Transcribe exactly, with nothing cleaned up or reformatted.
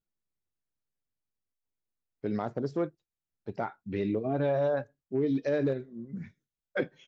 فيلم عسل اسود، بتاع بالورقه والقلم.